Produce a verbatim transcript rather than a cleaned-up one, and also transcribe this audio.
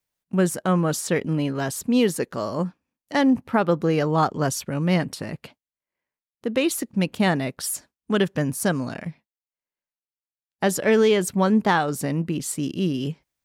was almost certainly less musical, and probably a lot less romantic. The basic mechanics would have been similar. As early as one thousand B C E,